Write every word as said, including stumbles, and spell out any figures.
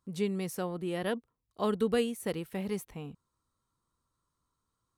جن میں سعودی عرب اور دبئی سرفہرست ہیں ۔